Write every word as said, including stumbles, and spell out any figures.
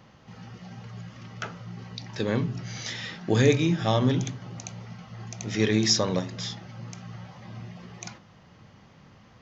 تمام. وهاجي هعمل في راي sunlight